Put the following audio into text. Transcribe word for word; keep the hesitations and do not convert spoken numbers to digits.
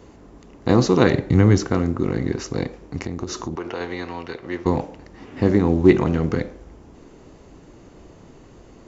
and also like in a way it's kind of good I guess, like you can go scuba diving and all that without having a weight on your back.